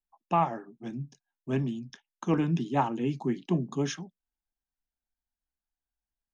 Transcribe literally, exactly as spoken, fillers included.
巴尔文闻名，哥伦比亚雷鬼动歌手。